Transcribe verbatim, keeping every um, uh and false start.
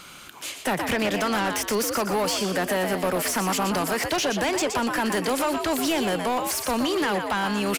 Tak, premier Donald Tusk ogłosił datę wyborów samorządowych. To, że będzie pan kandydował, to wiemy, bo wspominał pan już